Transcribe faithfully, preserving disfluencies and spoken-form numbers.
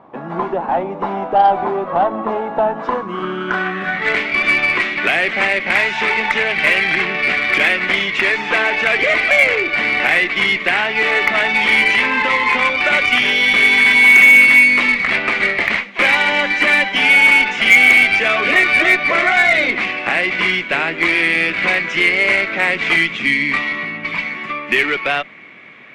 你的海底大乐团陪伴着你，来拍拍手跟着 Henry 转一圈大叫耶嘿，海底大乐团已经统统到齐，大家一起叫 Hip Hip Hooray， 海底大乐团揭开序曲 They're about